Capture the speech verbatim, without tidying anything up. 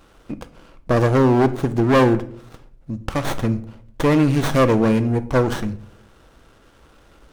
by the whole width of the road, and passed him, turning his head away in repulsion.